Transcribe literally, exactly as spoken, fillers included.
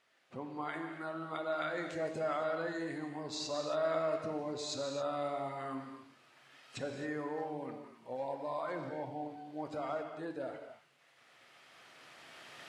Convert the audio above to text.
ثم إن الملائكة عليهم الصلاة والسلام كثيرون ووظائفهم متعددة،